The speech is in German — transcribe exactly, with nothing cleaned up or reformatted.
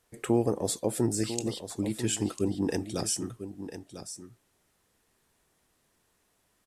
Direktoren aus offensichtlich politischen Gründen entlassen.